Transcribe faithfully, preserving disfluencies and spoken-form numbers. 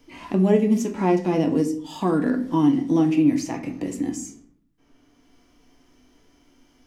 And what have you been surprised by that was harder on launching your second business?